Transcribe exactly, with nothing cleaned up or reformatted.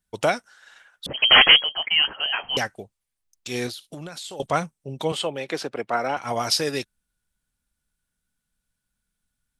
Yaco, que es una sopa, un consomé que se prepara a base de